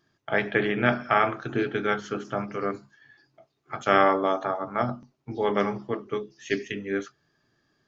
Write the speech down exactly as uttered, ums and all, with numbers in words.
Айталина аан кытыытыгар сыстан туран ачаалаатаҕына буоларын курдук сип синньигэс